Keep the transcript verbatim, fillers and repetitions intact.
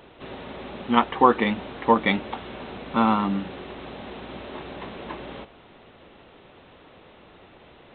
not twerking, twerking. Um,